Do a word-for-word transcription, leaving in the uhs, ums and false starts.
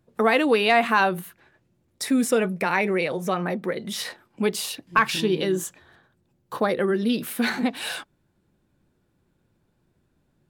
right away, I have two sort of guide rails on my bridge, which actually mm-hmm. is quite a relief.